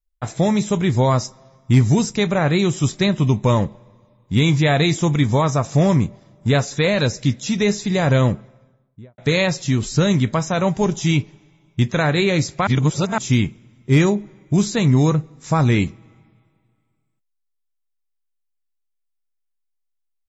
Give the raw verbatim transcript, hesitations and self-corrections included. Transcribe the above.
a fome sobre vós, e vos quebrarei o sustento do pão, e enviarei sobre vós a fome, e as feras que te desfilharão, e a peste e o sangue passarão por ti, e trarei a espada a ti. Eu, o Senhor, falei.